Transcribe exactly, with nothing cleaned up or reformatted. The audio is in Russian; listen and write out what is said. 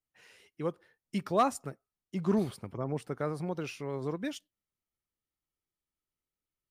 И вот и классно, и грустно, потому что когда смотришь за рубеж,